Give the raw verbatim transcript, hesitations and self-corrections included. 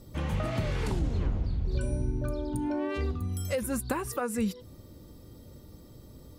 Es ist das, was ich